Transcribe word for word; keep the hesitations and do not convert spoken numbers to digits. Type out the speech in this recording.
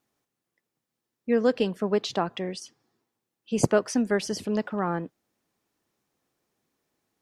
You're looking for witch-doctors. He spoke some verses from the Quran.